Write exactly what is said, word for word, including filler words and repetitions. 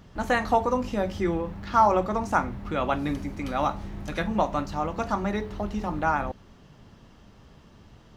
นักแสดงเขาก็ต้องเคลียร์คิวเข้าแล้วก็ต้องสั่งเผื่อวันหนึ่งจริงๆแล้วอ่ะแต่แกเพิ่งบอกตอนเช้าแล้วก็ทำไม่ได้เท่าที่ทำได้แล้ว